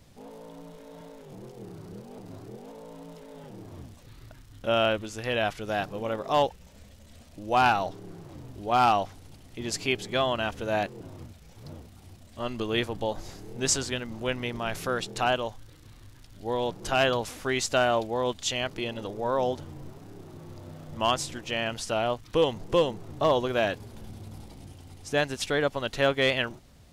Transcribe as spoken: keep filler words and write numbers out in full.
Uh, it was the hit after that, but whatever. Oh! Wow. Wow. He just keeps going after that. Unbelievable. This is going to win me my first title. World title, freestyle world champion of the world. Monster Jam style. Boom, boom. Oh, look at that. Stands it straight up on the tailgate and